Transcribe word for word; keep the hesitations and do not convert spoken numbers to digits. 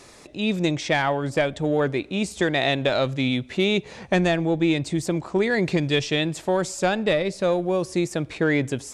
Evening showers out toward the eastern end of the U P, and then we'll be into some clearing conditions for Sunday, so we'll see some periods of